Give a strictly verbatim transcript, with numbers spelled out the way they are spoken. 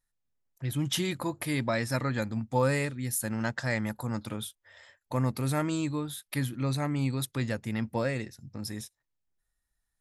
Es un chico que va desarrollando un poder y está en una academia con otros, con otros amigos, que s- los amigos pues ya tienen poderes. Entonces